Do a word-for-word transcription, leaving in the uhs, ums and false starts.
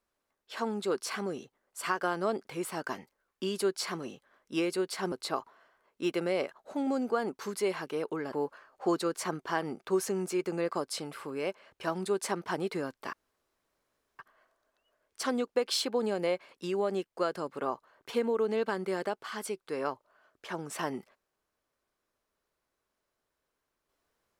형조 참의, 사간원 대사간, 이조 참의, 예조 참의처, 이듬해 홍문관 부재학에 올라고 호조 참판, 도승지 등을 거친 후에 병조 참판이 되었다. 천육백십오 년에 이원익과 더불어 폐모론을 반대하다 파직되어 평산,